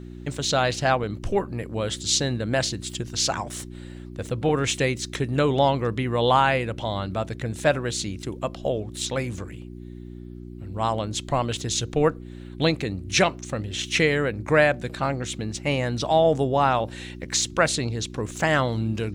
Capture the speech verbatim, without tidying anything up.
emphasized how important it was to send a message to the South that the border states could no longer be relied upon by the Confederacy to uphold slavery. When Rollins promised his support, Lincoln jumped from his chair and grabbed the congressman's hands, all the while expressing his profound